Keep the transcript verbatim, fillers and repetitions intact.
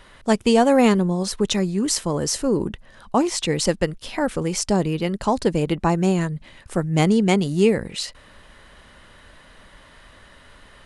Like the other animals which are useful as food, oysters have been carefully studied and cultivated by man for many, many years.